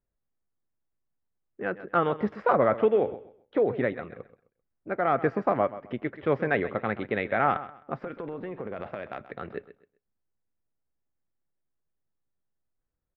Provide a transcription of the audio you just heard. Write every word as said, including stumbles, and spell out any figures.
いや、あの、テストサーバーがちょうど今日開いたんだよ。だからテストサーバーって結局調整内容を書かなきゃいけないから、まあ、それと同時にこれが出されたって感じ。